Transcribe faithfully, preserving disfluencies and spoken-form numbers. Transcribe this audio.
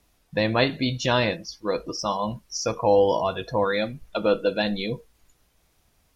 They Might Be Giants wrote the song "Sokol Auditorium" about the venue.